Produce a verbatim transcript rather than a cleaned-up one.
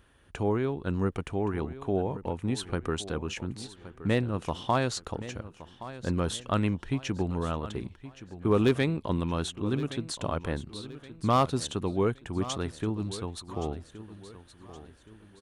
editorial and repertorial core of newspaper establishments, men of the highest culture and most unimpeachable morality, who are living on the most limited stipends, martyrs to the work to which they feel themselves called.